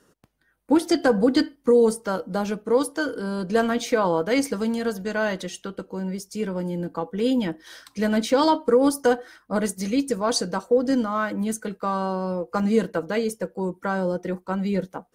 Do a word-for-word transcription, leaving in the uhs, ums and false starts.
Пусть это будет просто, даже просто для начала, да, если вы не разбираетесь, что такое инвестирование и накопление, для начала просто разделите ваши доходы на несколько конвертов, да, есть такое правило трех конвертов.